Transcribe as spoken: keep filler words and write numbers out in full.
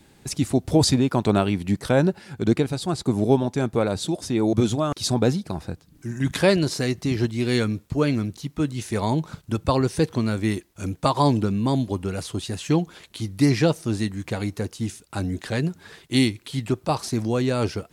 Est-ce qu'il faut procéder quand on arrive d'Ukraine ? De quelle façon est-ce que vous remontez un peu à la source et aux besoins qui sont basiques en fait ? L'Ukraine, ça a été, je dirais, un point un petit peu différent de par le fait qu'on avait un parent d'un membre de l'association qui déjà faisait du caritatif en Ukraine et qui, de par ses voyages